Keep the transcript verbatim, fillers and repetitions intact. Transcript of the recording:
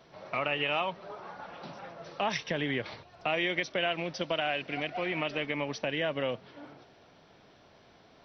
Ahora he llegado. ¡Ay, qué alivio! Ha habido que esperar mucho para el primer podio, más de lo que me gustaría, pero